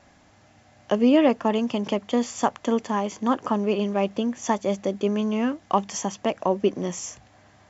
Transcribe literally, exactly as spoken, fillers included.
A video recording can capture subtleties not conveyed in writing, such as the demeanour of the suspect or witness.